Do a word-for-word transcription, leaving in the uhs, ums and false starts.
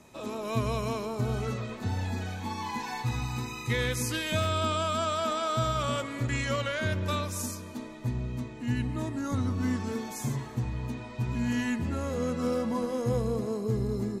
Que sean violetas y no me olvides y nada más.